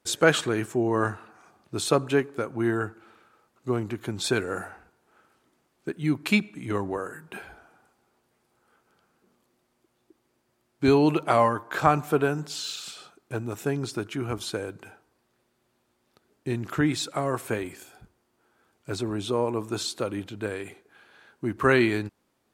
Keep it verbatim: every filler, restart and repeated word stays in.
especially for the subject that we're going to consider, that you keep your word. Build our confidence in the things that you have said. Increase our faith as a result of this study today. We pray in